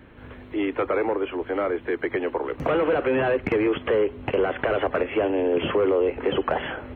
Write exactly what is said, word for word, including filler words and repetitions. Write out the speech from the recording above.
y trataremos de solucionar este pequeño problema. ¿Cuándo fue la primera vez que vio usted que las caras aparecían en el suelo de, de su casa?